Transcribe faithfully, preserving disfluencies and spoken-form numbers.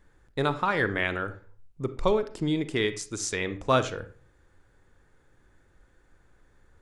In a higher manner, the poet communicates the same pleasure.